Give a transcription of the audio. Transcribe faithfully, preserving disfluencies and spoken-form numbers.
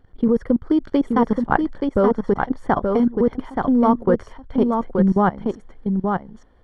He was completely he satisfied, was completely both satisfied, with himself both and with himself Captain Lockwood's taste in wines. Taste in wines.